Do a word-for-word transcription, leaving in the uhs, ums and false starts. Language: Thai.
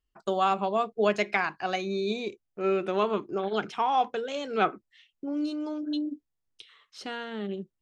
ตัว เพราะว่ากลัวจะกัด อะไรงี้ เออ แต่ว่าแบบน้องอะชอบไปเล่นแบบ งุ้งงิ้ง ๆ ใช่